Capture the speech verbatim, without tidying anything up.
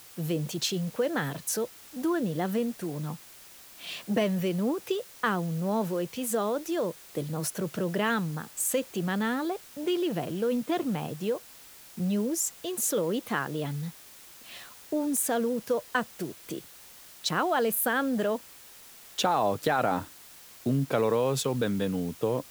venticinque marzo duemilaventuno. Benvenuti a un nuovo episodio del nostro programma settimanale di livello intermedio News in Slow Italian. Un saluto a tutti. Ciao Alessandro. Ciao Chiara. Un caloroso benvenuto